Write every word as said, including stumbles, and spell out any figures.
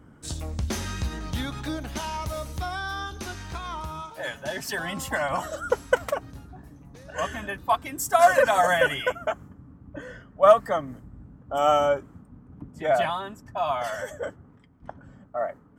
You could have a the car. There, there's your intro. Welcome to fucking started already. Welcome uh, to yeah. John's car. All right.